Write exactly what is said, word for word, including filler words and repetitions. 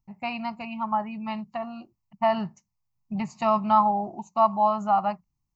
कहीं ना कहीं हमारी मेंटल हेल्थ डिस्टर्ब ना हो, उसका बहुत ज्यादा